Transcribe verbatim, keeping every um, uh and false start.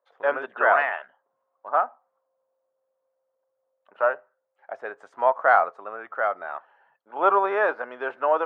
M the Duran. Uh huh. I'm sorry. I said it's a small crowd. It's a limited crowd now. It literally is. I mean, there's no other